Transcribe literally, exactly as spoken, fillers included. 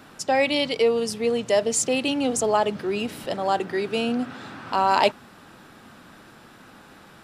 Started, it was really devastating. It was a lot of grief and a lot of grieving. Uh, I